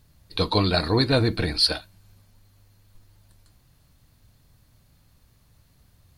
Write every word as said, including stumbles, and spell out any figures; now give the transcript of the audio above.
Con la rueda de prensa.